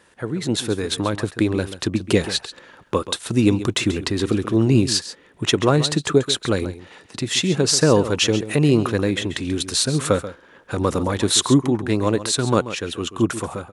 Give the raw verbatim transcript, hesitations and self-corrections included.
Her reasons for this might have been left to be guessed, but for the importunities of a little niece, which obliged her to explain that if she herself had shown any inclination to use the sofa, her mother might have scrupled being on it so much as was good for her.